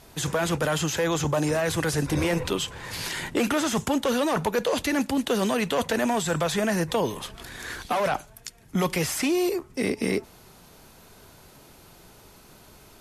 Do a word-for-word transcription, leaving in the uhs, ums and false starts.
puedan superar sus egos, sus vanidades, sus resentimientos, incluso sus puntos de honor, porque todos tienen puntos de honor y todos tenemos observaciones de todos. Ahora, lo que sí... Eh, eh,